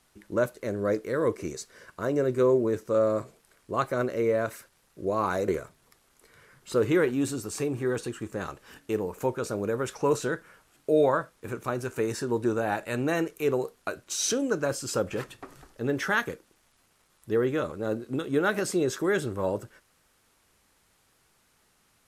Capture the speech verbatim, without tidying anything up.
left and right arrow keys. I'm going to go with uh, lock on A F wide. So here it uses the same heuristics we found. It'll focus on whatever's closer, or if it finds a face, it'll do that, and then it'll assume that that's the subject, and then track it. There we go. Now, no, you're not going to see any squares involved.